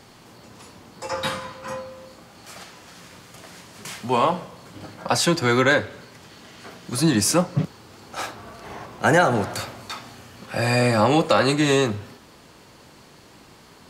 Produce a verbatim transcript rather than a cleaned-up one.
뭐야? 아침부터 왜 그래? 무슨 일 있어? 아니야, 아무것도. 에이, 아무것도 아니긴.